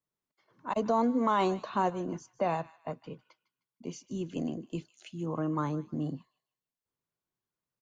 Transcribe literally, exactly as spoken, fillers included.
I don't mind having a stab at it this evening if you remind me.